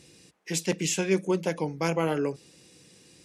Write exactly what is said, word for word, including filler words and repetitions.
Este episodio cuenta con Barbara Long.